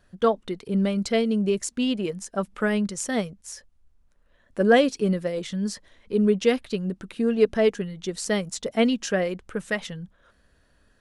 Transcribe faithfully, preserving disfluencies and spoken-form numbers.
adopted in maintaining the expedience of praying to saints. The late innovations in rejecting the peculiar patronage of saints to any trade, profession,